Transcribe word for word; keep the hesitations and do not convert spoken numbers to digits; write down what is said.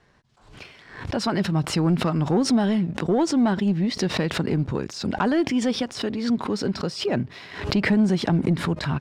Das waren Informationen von Rosemarie, Rosemarie Wüstefeld von Impuls. Und alle, die sich jetzt für diesen Kurs interessieren, die können sich am Infotag